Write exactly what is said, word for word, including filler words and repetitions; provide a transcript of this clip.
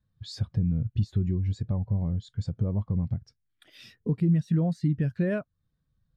certaines pistes audio. Je sais pas encore euh, ce que ça peut avoir comme impact. Ok, merci Laurent, c'est hyper clair.